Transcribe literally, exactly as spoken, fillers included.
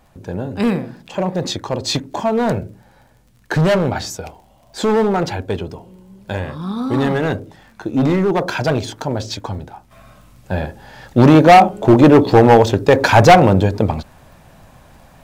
때는 음. 촬영 때는 직화로 직화는 그냥 맛있어요. 수분만 잘 빼줘도. 네. 아. 왜냐면은 그 인류가 가장 익숙한 맛이 직화입니다. 네. 우리가 고기를 구워 먹었을 때 가장 먼저 했던 방식.